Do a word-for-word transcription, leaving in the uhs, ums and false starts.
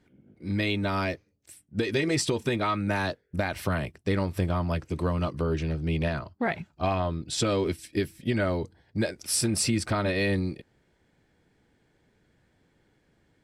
may not, they, they may still think I'm that that Frank. They don't think I'm like the grown up version of me now. Right. Um. So if if you know, since he's kind of in